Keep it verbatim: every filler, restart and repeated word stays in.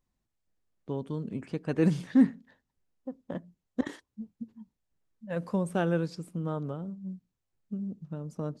Doğduğun ülke kaderinde yani konserler açısından da. Hı, efendim sanat